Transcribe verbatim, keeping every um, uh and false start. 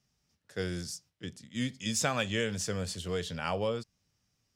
Because you, you sound like you're in a similar situation I was.